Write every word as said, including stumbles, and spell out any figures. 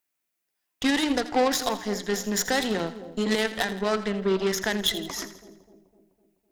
During the course of his business career, he lived and worked in various countries.